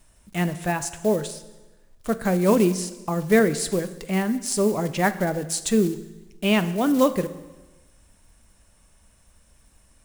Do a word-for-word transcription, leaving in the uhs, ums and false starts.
and a fast horse, for coyotes are very swift, and so are jackrabbits too, and one look at